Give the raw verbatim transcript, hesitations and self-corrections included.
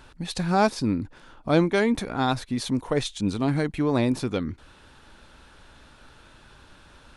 Mister Hutton, I am going to ask you some questions and I hope you will answer them.